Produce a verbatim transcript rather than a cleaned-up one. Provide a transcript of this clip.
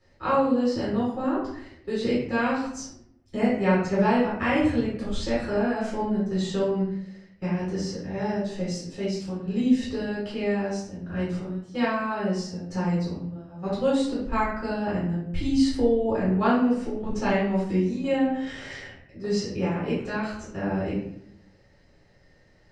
alles en nog wat. Dus ik dacht, hè, ja, terwijl we eigenlijk toch zeggen hè, van het is zo'n, ja, het is hè, het feest, feest van de liefde, kerst en eind van het jaar is het tijd om uh, wat rust te pakken en een peaceful and wonderful time of the year. Dus ja, ik dacht, uh, ik